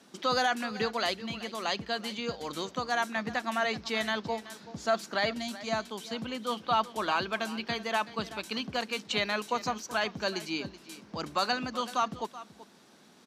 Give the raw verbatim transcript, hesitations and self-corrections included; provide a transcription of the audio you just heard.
दोस्तों अगर आपने वीडियो को लाइक नहीं किया तो लाइक कर दीजिए। और दोस्तों अगर आपने अभी तक हमारे इस चैनल को सब्सक्राइब नहीं किया तो सिंपली दोस्तों आपको लाल बटन दिखाई दे रहा है, आपको इस पर क्लिक करके चैनल को सब्सक्राइब कर लीजिए। और बगल में दोस्तों आपको